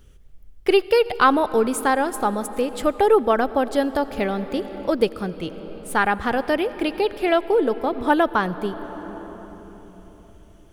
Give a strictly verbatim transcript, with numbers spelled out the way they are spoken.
Cricket ଆମ ଓଡ଼ିଶାର ସମସ୍ତେ ଛୋଟରୁ ବଡ଼ ପର୍ଯ୍ୟନ୍ତ ଖେଳନ୍ତି ଓ ଦେଖନ୍ତି । ସାରା ଭାରତରେ କ୍ରିକେଟ୍ ଖେଳକୁ ଲୋକ ଭଲ ପାଆନ୍ତି ।